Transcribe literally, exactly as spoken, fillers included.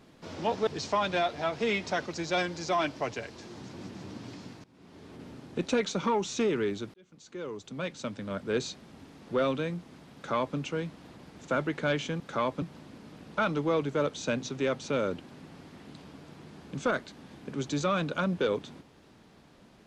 What we'll do is find out how he tackles his own design project. It takes a whole series of different skills to make something like this. Welding, carpentry, fabrication, carpentry, and a well-developed sense of the absurd. In fact, it was designed and built